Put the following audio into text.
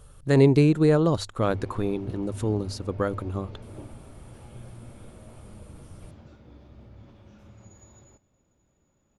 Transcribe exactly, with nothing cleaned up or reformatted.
"Then indeed we are lost," cried the queen in the fullness of a broken heart.